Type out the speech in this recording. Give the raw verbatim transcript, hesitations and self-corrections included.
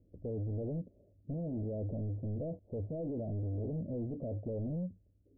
Sözcülerin bu icra konusunda sosyal güvencelerin özlük haklarının